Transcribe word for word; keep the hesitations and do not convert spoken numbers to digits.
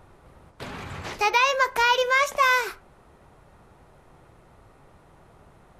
ただいま帰りました。